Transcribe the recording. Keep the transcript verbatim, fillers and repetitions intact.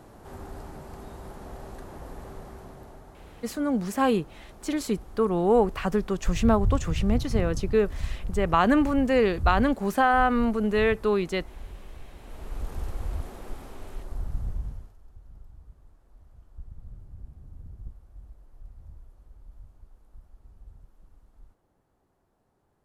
수능 무사히 치를 수 있도록 다들 또 조심하고 또 조심해 주세요. 지금 이제 많은 분들, 많은 고삼 분들 또 이제